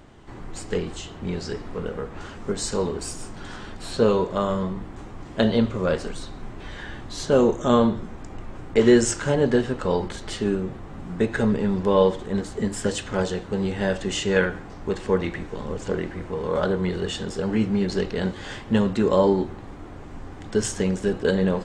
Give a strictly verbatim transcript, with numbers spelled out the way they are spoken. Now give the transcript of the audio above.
stage music, whatever, for soloists. So um, and improvisers. So um, it is kind of difficult to become involved in in such project when you have to share with forty people or thirty people or other musicians and read music and, you know, do all these things that uh, you know,